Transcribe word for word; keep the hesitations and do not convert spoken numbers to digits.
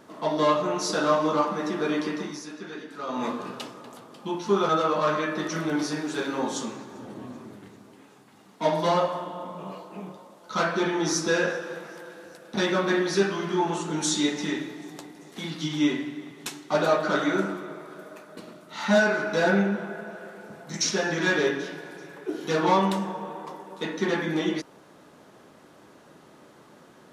Allah'ın selamı, rahmeti, bereketi, izzeti ve ikramı, lütfu ve ana ve ahirette cümlemizin üzerine olsun. Allah, kalplerimizde Peygamberimize duyduğumuz ünsiyeti, ilgiyi, alakayı her dem güçlendirerek devam ettirebilmeyi